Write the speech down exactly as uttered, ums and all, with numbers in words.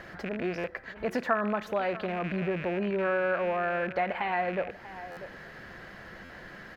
to the music. It's a term much like, you know, Be the Believer or Deadhead.